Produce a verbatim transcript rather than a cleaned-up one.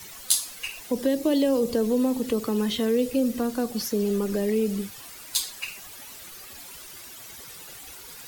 Upepo leo utavuma kutoka mashariki mpaka kusini magharibi.